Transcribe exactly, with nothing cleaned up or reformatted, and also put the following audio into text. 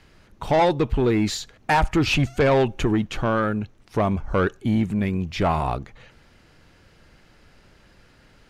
called the police after she failed to return from her evening jog.